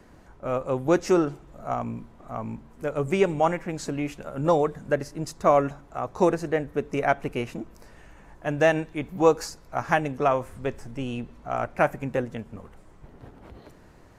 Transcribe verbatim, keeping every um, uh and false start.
uh, a virtual um, um, a V M monitoring solution a node that is installed uh, co-resident with the application, and then it works uh, hand in glove with the uh, traffic intelligent node.